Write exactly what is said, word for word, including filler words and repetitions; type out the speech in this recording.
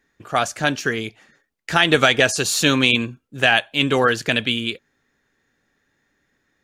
cross country, kind of, I guess, assuming that indoor is going to be